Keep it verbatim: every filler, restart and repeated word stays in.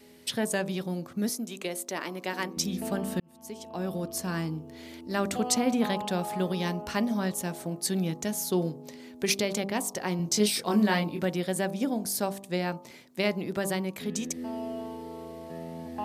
Reservierung müssen die Gäste eine Garantie von fünfzig Euro zahlen. Laut Hoteldirektor Florian Pannholzer funktioniert das so. Bestellt der Gast einen Tisch online über die Reservierungssoftware, werden über seine Kredit